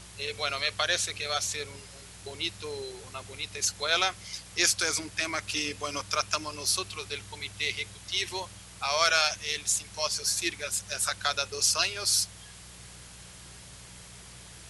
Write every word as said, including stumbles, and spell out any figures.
Eh, bueno, me parece que va a ser un bonito, una bonita escuela. Esto es un tema que, bueno, tratamos nosotros del comité ejecutivo. Ahora el simposio SIRGAS es a cada dos años.